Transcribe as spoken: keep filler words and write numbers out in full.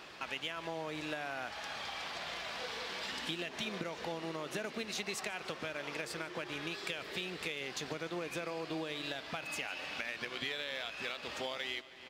Vediamo il, il timbro con uno zero quindici di scarto per l'ingresso in acqua di Nick Fink e cinquantadue zero due il parziale. Beh, devo dire ha tirato fuori